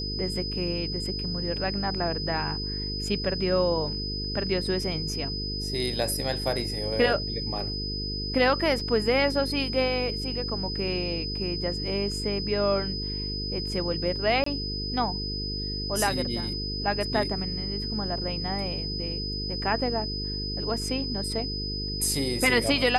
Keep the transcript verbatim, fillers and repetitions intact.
desde que, desde que murió Ragnar, la verdad, sí perdió, perdió su esencia. Sí, lástima el fariseo, creo, el hermano. Creo que después de eso sigue, sigue como que, que ya este Bjorn eh, se vuelve rey, no, o Lagertha. Sí, Lagertha sí. También es como la reina de, de, de Kattegat, algo así, no sé. Sí, pero sí, yo la